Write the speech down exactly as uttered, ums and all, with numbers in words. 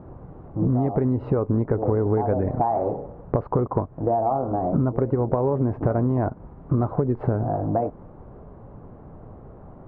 не принесет никакой выгоды, поскольку на противоположной стороне находится